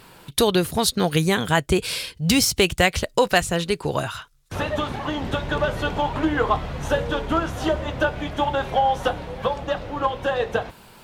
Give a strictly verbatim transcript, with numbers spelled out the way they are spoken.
Tour de France n'ont rien raté du spectacle au passage des coureurs. C'est au sprint que va se conclure cette deuxième étape du Tour de France. Van der Poel en tête.